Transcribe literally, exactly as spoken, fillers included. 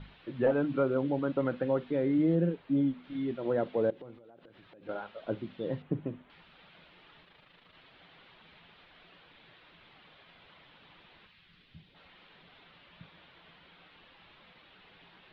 Ya dentro de un momento me tengo que ir y, y no voy a poder consolarte si estás llorando. Así que...